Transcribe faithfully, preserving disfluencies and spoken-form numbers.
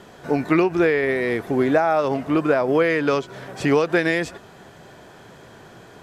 Un club de jubilados, un club de abuelos, si vos tenés